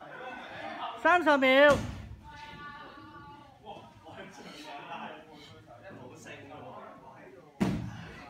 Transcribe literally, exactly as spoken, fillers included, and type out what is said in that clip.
三十秒。